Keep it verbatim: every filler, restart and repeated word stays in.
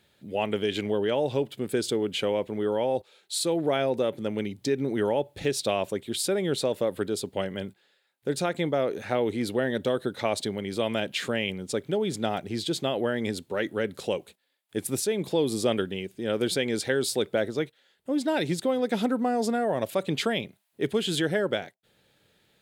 WandaVision, where we all hoped Mephisto would show up and we were all so riled up. And then when he didn't, we were all pissed off. Like, you're setting yourself up for disappointment. They're talking about how he's wearing a darker costume when he's on that train. It's like, no, he's not. He's just not wearing his bright red cloak. It's the same clothes as underneath. You know, they're saying his hair's slicked back. It's like, no, he's not. He's going like one hundred miles an hour on a fucking train. It pushes your hair back.